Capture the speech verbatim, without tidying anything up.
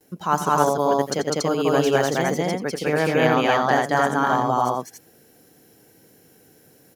impossible for the typical U S resident to procure a meal that does not involve